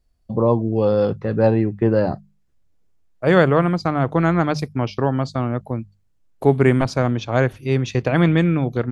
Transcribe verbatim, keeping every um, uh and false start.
ابراج وكباري وكده يعني. ايوه، اللي هو انا مثلا اكون انا ماسك مشروع مثلا، وليكن كوبري مثلا، مش عارف ايه، مش هيتعمل منه غير